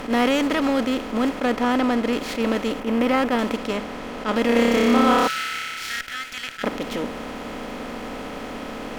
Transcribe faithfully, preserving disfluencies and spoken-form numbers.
നരേന്ദ്രമോദി, മുൻ പ്രധാനമന്ത്രി ശ്രീമതി ഇന്ദിരാഗാന്ധിക്ക് അവരുടെ ജന്മവാർഷിക ശ്രദ്ധാഞ്ജലി അർപ്പിച്ചു.